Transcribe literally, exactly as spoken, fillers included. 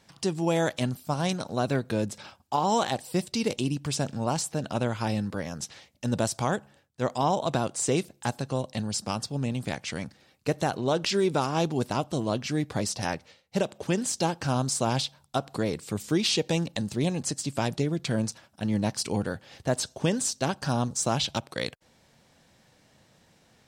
activewear, and fine leather goods, all at fifty to eighty percent less than other high-end brands. And the best part? They're all about safe, ethical, and responsible manufacturing. Get that luxury vibe without the luxury price tag. Hit up quince.com slash upgrade for free shipping and three sixty-five day returns on your next order. That's quince.com slash upgrade.